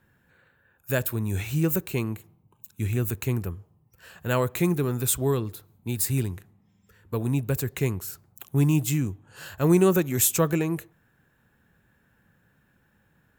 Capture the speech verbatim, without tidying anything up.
that when you heal the king, you heal the kingdom. And our kingdom in this world needs healing. But we need better kings. We need you. And we know that you're struggling